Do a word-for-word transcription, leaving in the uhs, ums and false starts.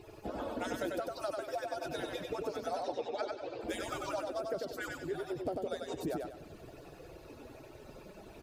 enfrentando la pérdida de más de tres mil puestos de trabajo, con lo cual, de nuevo, la marca sufre un gran impacto a la industria.